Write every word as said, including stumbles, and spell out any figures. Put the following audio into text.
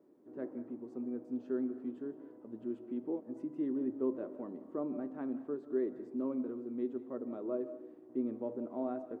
Protecting people, something that's ensuring the future of the Jewish people, and C T A really built that for me. From my time in first grade, just knowing that it was a major part of my life, being involved in all aspects